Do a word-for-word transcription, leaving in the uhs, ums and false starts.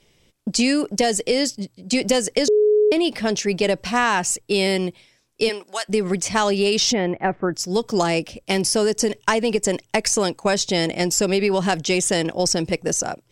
do does is do does is any country get a pass in in what the retaliation efforts look like? And so that's an I think it's an excellent question. And so maybe we'll have Jason Olson pick this up.